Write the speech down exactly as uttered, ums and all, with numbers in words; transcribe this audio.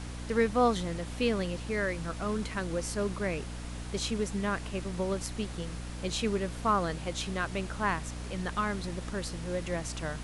The revulsion of feeling at hearing her own tongue was so great that she was not capable of speaking, and she would have fallen had she not been clasped in the arms of the person who addressed her.